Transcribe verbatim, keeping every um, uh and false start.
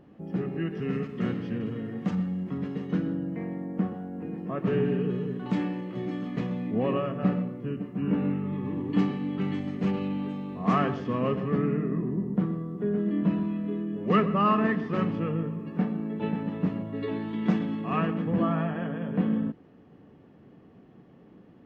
Tribute to mention, I did what I had to do. I saw through without exemption. I planned